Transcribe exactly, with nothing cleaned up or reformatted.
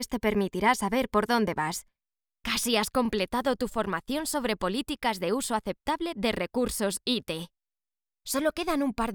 te permitirá saber por dónde vas. Casi has completado tu formación sobre políticas de uso aceptable de recursos I T. Solo quedan un par